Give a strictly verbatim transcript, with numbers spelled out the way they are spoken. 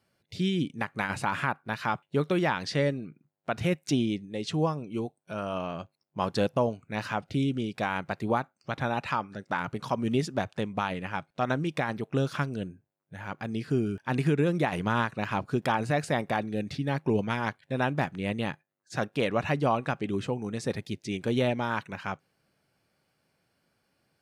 ที่หนักหนาสาหัสนะครับยกตัวอย่างเช่นประเทศจีนในช่วงยุคเอ่อเหมาเจ๋อตงนะครับที่มีการปฏิวัติวัฒนธรรมต่างๆเป็นคอมมิวนิสต์แบบเต็มใบนะครับตอนนั้นมีการยกเลิกค่าเงินนะครับอันนี้คืออันนี้คือเรื่องใหญ่มากนะครับคือการแทรกแซงการเงินที่น่ากลัวมากดังนั้นแบบนี้เนี่ยสังเกตว่าถ้าย้อนกลับไปดูช่วงนู้นในเศรษฐกิจจีนก็แย่มากนะครับ